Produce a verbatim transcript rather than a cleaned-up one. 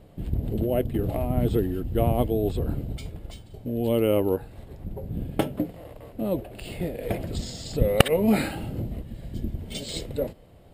wipe your eyes or your goggles or whatever. Okay, so stuff